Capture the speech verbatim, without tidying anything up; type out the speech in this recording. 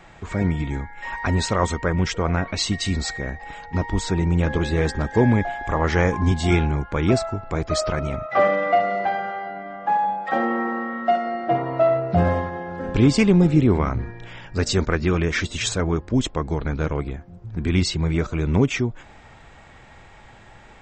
фамилию. Они сразу поймут, что она осетинская. Напутствовали меня друзья и знакомые, провожая недельную поездку по этой стране. Прилетели мы в Ереван. Затем проделали шестичасовой путь по горной дороге. В Тбилиси мы въехали ночью.